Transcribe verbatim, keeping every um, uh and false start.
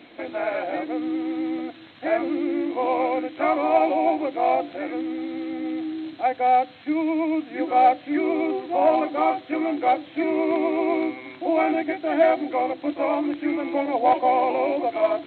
In the heaven, heaven, gonna travel all over God's heaven. I got shoes, you got shoes, all of God's children got shoes. When I get to heaven, gonna put on the shoes, I'm gonna walk all over God's